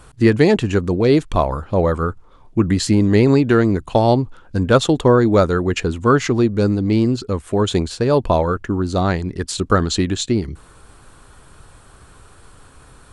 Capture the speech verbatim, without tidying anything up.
The advantage of the wave power, however, would be seen mainly during the calm and desultory weather which has virtually been the means of forcing sail power to resign its supremacy to steam.